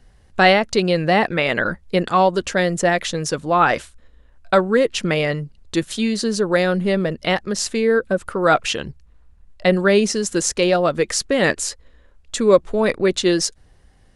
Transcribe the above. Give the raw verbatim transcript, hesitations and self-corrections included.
By acting in that manner in all the transactions of life, a rich man diffuses around him an atmosphere of corruption and raises the scale of expense to a point which is